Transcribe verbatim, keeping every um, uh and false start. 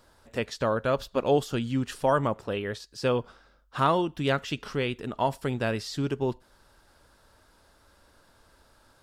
tech startups, but also huge pharma players. So how do you actually create an offering that is suitable?